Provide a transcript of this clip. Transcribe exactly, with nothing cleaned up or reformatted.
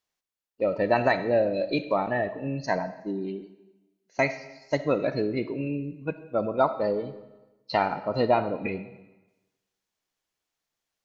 Kiểu thời gian rảnh bây giờ ít quá này cũng chả làm gì, sách sách vở các thứ thì cũng vứt vào một góc đấy, chả có thời gian mà động đến.